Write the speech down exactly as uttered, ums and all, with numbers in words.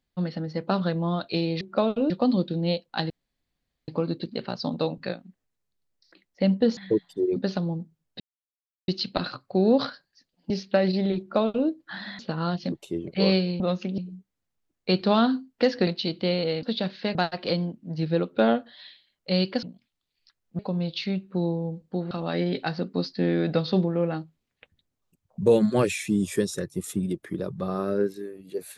mais ça ne me sert pas vraiment. Et je compte, je compte retourner à l'école de toutes les façons. Donc, euh, c'est un peu, Ok. un peu ça mon petit parcours. Je stagie l'école. Ça, c'est... Ok, je vois. Et, bon, c'est- et toi, qu'est-ce que tu étais, qu'est-ce que tu as fait back-end developer et qu'est-ce que tu as fait comme étude pour, pour travailler à ce poste, dans ce boulot-là? Bon, moi, je suis, je suis un scientifique depuis la base. J'ai